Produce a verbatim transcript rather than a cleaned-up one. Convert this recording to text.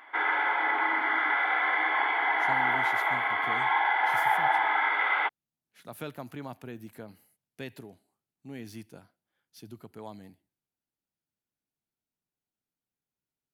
Și am venit și spun, ok, ce să facem? Și la fel ca în prima predică, Petru nu ezită să ducă pe oameni